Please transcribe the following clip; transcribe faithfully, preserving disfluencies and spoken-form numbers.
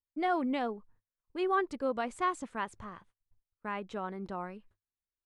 No, no, we want to go by Sassafras Path, cried John and Dorry.